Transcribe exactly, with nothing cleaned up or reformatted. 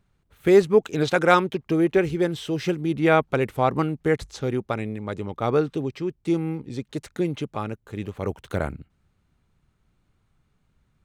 فیس بُک، انسٹاگرام تہٕ ٹوِٹر ہِوین سوشل میڈیا پلیٹ فارمَن پٮ۪ٹھ ژھٲرِو پنٕنۍ مدِ مُقابلہٕ تہٕ وٕچھِو تِم زِ کِتھ کٔنۍ چھِ پانہٕ خرید و فروخت کران۔